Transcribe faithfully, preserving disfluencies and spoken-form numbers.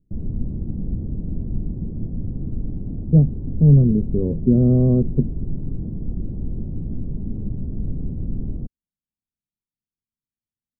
いや、そうなんですよ。いやー、ちょっと、